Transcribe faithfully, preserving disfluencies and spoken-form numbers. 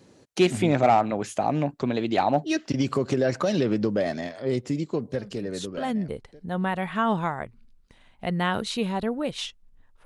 Che fine faranno quest'anno? Come le vediamo? Io ti dico che le altcoin le vedo bene, e ti dico perché le vedo bene. Splendid, no matter how hard. And now she had her wish.